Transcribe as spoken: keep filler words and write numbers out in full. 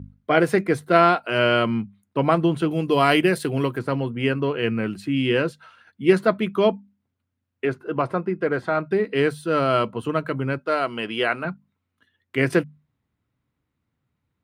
parece que está um, tomando un segundo aire, según lo que estamos viendo en el C E S, y esta pick-up es bastante interesante, es uh, pues una camioneta mediana, que es el